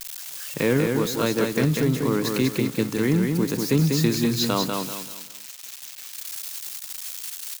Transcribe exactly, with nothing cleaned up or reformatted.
Air was either entering or escaping a drain with a thin sizzling sound.